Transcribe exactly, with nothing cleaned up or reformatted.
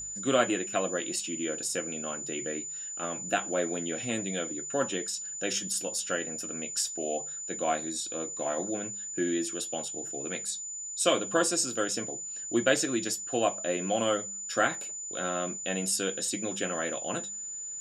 Good idea to calibrate your studio to seventy-nine D B. Um, that way when you're handing over your projects, they should slot straight into the mix for the guy who's a guy or woman who is responsible for the mix. So the process is very simple. We basically just pull up a mono track um, and insert a signal generator on it.